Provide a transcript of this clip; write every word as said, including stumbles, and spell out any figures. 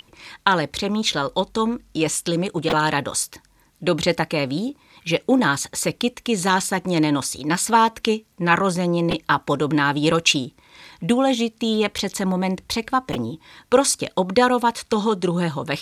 Ale přemýšlel o tom, jestli mi udělá radost. Dobře také ví, že u nás se kytky zásadně nenosí na svátky, narozeniny a podobná výročí. Důležitý je přece moment překvapení, prostě obdarovat toho druhého ve